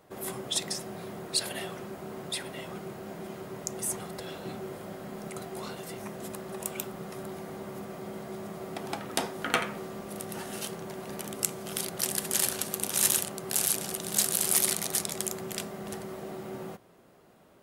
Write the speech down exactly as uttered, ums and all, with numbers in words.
four, six, seven euro, seven euro. It's not uh, good quality.